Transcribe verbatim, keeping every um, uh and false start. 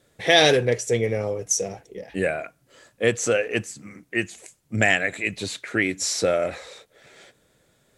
head, and next thing you know, it's uh, yeah, yeah, it's uh, it's it's manic. It just creates uh,